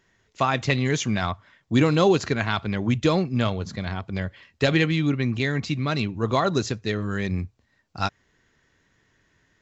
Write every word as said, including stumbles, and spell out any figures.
five, ten years from now. We don't know what's going to happen there. We don't know what's going to happen there. W W E would have been guaranteed money regardless if they were in uh,